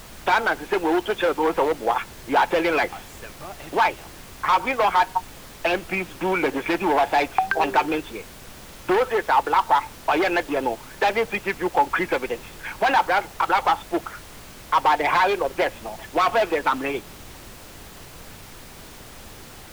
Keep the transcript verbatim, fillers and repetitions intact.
Tan as the same way to church also you are telling like why have we not had M Ps do legislative oversight on government here? Those days are black or no doesn't give you concrete evidence. When a black spoke about the hiring of deaths, no, one of them there's I'm